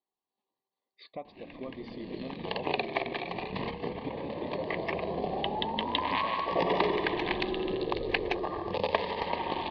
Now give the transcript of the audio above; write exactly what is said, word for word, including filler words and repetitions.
Statt der vorgesehenen